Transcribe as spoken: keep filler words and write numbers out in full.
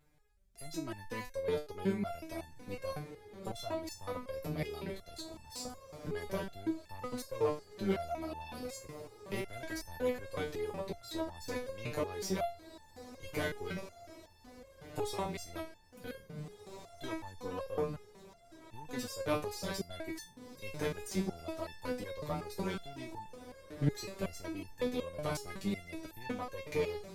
Ensimmäinen tehtävä, jotta me ymmärretään, mitä osaamistarpeita meillä on yhteiskunnassa. Meidän täytyy tarkastella työelämää laajasti. Ei pelkästään rekrytointi-ilmoituksia, vaan se, että minkälaisia ikään kuin osaamisia työpaikoilla on. Julkisessa datassa esimerkiksi internet-sivuilla tai, tai tietokannasta löytyy niin kuin yksittäisiä viitteitä, joilla me päästään kiinni, että firma tekee